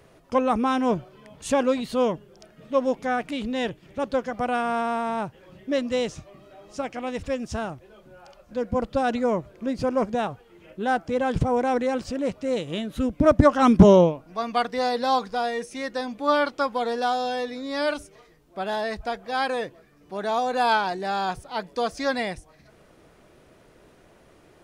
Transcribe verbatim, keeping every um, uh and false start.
con las manos, ya lo hizo, lo busca Kirchner, la toca para Méndez, saca la defensa del Portuario, lo hizo Logda, lateral favorable al celeste en su propio campo. Buen partido de Logda de siete en puerto por el lado de Liniers, para destacar por ahora las actuaciones